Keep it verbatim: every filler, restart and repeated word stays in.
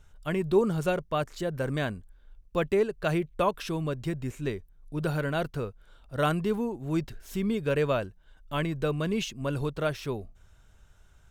आणि दोन हजार पाचच्या दरम्यान, पटेल काही टॉक शोमध्ये दिसले, उदाहरणार्थ रांदेवू वुइथ सिमी गरेवाल आणि द मनीष मल्होत्रा शो.